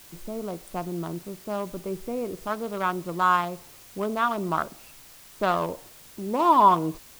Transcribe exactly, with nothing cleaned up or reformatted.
they say like seven months or so, but they say it started around July. We're now in March. So long